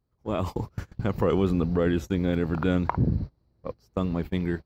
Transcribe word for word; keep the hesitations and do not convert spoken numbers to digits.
Wow, that probably wasn't the brightest thing I'd ever done. About stung my finger.